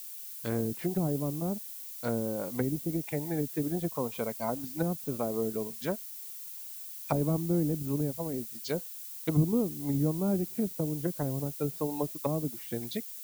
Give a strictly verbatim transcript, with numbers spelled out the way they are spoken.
Eee, çünkü hayvanlar eee belli şekilde kendini iletebilince konuşarak abi biz ne yapacağız abi böyle olunca? Hayvan böyle biz bunu yapamayız diyeceğiz. Ve bunu milyonlarca kişi savunacak. Hayvan hakları savunması daha da güçlenecek.